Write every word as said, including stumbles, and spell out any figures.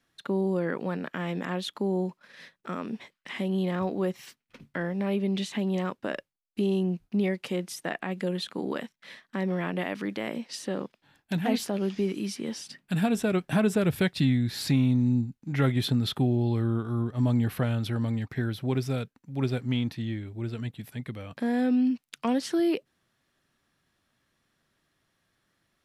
school or when I'm out of school, um, hanging out with, or not even just hanging out, but being near kids that I go to school with. I'm around it every day. So and I just thought it would be the easiest. And how does that how does that affect you, seeing drug use in the school or, or among your friends or among your peers? What does that what does that mean to you? What does that make you think about? Um, honestly,